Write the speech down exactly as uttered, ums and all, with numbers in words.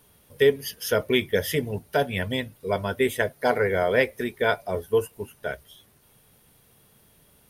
Al temps s'aplica simultàniament la mateixa càrrega elèctrica als dos costats.